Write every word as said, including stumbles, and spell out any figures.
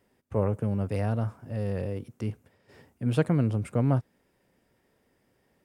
product owner være der øh, i det, jamen så kan man som Scrum Master